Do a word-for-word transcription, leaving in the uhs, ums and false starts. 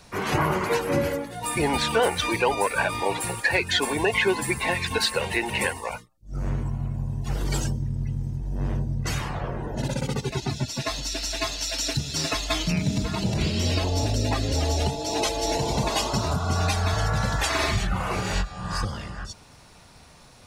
In stunts, we don't want to have multiple takes, so we make sure that we catch the stunt in camera.